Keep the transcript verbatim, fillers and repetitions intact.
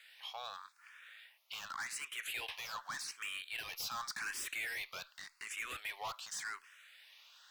home. And I think if you'll bear with me, you know, it sounds kind of scary, but if you let me walk you through